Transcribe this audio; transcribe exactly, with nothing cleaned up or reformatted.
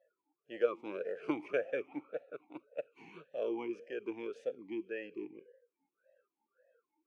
You go from there. Okay. Always good to have something good to eat, isn't it?